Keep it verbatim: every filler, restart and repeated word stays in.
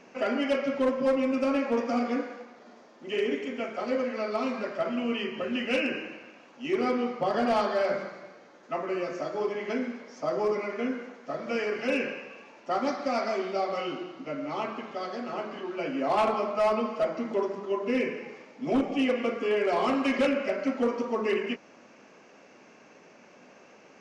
கல்வி கற்றுக் கொடுப்போம் என்றுதானே கொடுத்தார்கள். இங்கே இருக்கின்ற தலைவர்கள் எல்லாம் இந்த கல்லூரி பள்ளிகள் இரவு பகலாக நம்முடைய சகோதரிகள் சகோதரர்கள் தந்தையர்கள் தனக்காக இல்லாமல் இந்த நாட்டுக்காக நாட்டில் உள்ள யார் வந்தாலும் கற்றுக் கொடுத்து கொண்டு நூற்றி எண்பத்தி ஏழு ஆண்டுகள் கற்றுக் கொடுத்துக் கொண்டு இருக்கிறார்.